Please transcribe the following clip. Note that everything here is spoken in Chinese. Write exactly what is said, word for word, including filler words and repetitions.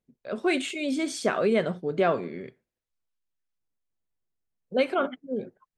会去一些小一点的湖钓鱼。雷克隆是